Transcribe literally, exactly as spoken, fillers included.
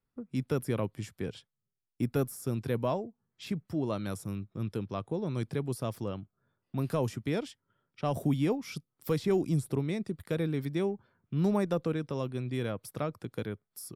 ei toți erau pișuperși. Ei toți se întrebau și pula mea se întâmplă acolo, noi trebuie să aflăm. Mâncau șuperși și ahuiau și făceau instrumente pe care le vedeau numai datorită la gândirea abstractă care